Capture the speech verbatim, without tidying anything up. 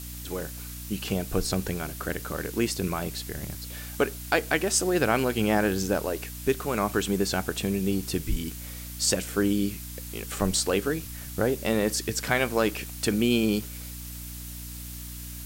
where you can't put something on a credit card, at least in my experience. But I, I guess the way that I'm looking at it is that, like, Bitcoin offers me this opportunity to be set free from slavery, right? And it's it's kind of like, to me,